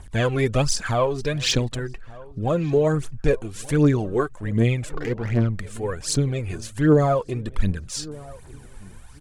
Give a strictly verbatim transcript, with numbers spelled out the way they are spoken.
family thus housed and sheltered, one more bit of filial work remained for Abraham before assuming his virile independence.